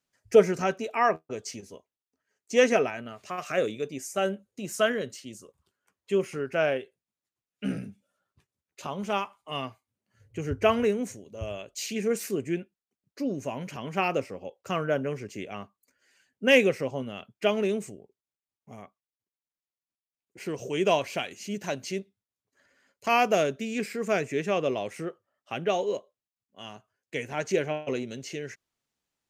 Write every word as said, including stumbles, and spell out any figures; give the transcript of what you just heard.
这是他第二个妻子。接下来呢，他还有一个第三第三任妻子，就是在长沙啊，就是张灵甫的七十四军驻防长沙的时候，抗日战争时期啊，那个时候呢，张灵甫啊是回到陕西探亲，他的第一师范学校的老师韩兆鄂啊，给他介绍了一门亲事。